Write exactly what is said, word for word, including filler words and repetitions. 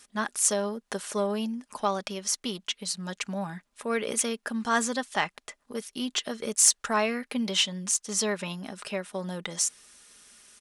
Not so, the flowing quality of speech is much more, for it is a composite effect, with each of its prior conditions deserving of careful notice.